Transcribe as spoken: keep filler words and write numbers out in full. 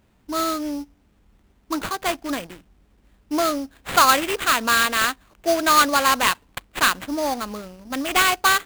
มึงมึงเข้าใจกูหน่อยดิมึงสอนที่ที่ผ่านมานะกูนอนวันละแบบสามชั่วโมงอะมึงมันไม่ได้ปะ